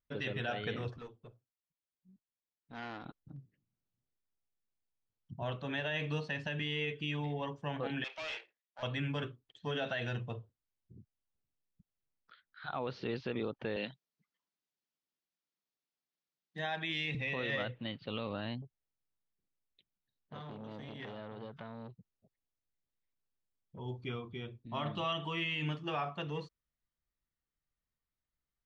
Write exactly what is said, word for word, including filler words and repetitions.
तो थे फिर चलता ही आपके है। दोस्त लोग तो। हाँ। और तो मेरा एक दोस्त ऐसा भी है कि वो वर्क फ्रॉम और होम लेता है और दिन भर सो जाता है घर पर। हाँ, उससे ऐसे भी होते हैं। क्या अभी है। कोई बात नहीं, चलो भाई। हाँ अभी वो तो मैं भी सही है। तैयार हो जाता हूँ। Okay okay. और तो हम्म। और कोई मतलब आपका दोस्त